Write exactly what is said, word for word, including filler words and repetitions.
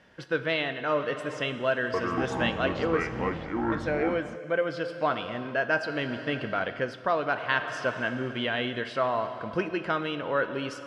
the van, and oh, it's the same letters as this thing. Like it was, and so it was, but it was just funny, and that, that's what made me think about it, because probably about half the stuff in that movie I either saw completely coming or at least